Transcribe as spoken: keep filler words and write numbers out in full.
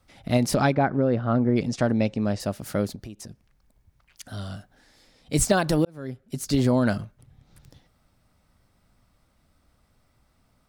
And so I got really hungry and started making myself a frozen pizza. Uh, it's not delivery, it's DiGiorno.